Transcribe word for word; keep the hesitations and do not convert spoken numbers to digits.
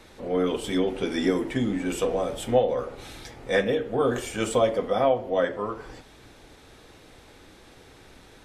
oil seal to the O two, just a lot smaller. And it works just like a valve wiper.